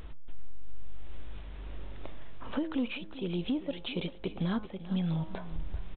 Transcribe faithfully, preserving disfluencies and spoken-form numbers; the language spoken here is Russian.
выключить телевизор через пятнадцать минут